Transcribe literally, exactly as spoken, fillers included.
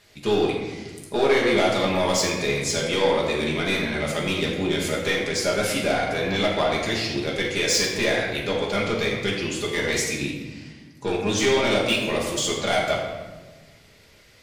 Ora è arrivata la nuova sentenza. Viola deve rimanere nella famiglia a cui nel frattempo è stata affidata e nella quale è cresciuta, perché a sette anni, dopo tanto tempo, è giusto che resti lì. Conclusione: la piccola fu sottratta